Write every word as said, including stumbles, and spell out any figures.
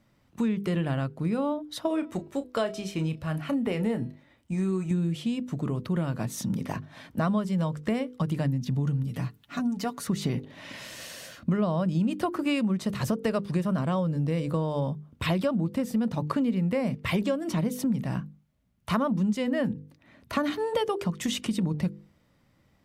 북부 일대를 날았고요. 서울 북부까지 진입한 한 대는 유유히 북으로 돌아갔습니다. 나머지 넉 대 어디 갔는지 모릅니다. 항적 소실. 물론 이 미터 크기의 물체 다섯 대가 북에서 날아오는데 이거 발견 못했으면 더 큰일인데 발견은 잘했습니다. 다만 문제는 단 한 대도 격추시키지 못했고